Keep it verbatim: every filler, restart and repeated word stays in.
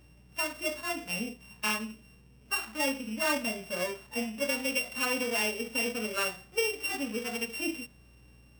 fancy a pint, mate, and that bloke is well mental, and when they get carried away, it's say something like, me and Teddy was having a kicking